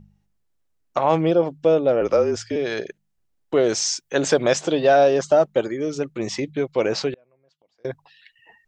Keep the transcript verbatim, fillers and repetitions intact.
No, mira, papá, la verdad es que, pues, el semestre ya, ya estaba perdido desde el principio, por eso ya no me esforcé.